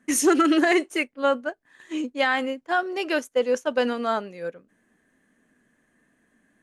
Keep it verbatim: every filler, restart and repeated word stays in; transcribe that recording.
Sonunu açıkladı. Yani tam ne gösteriyorsa ben onu anlıyorum.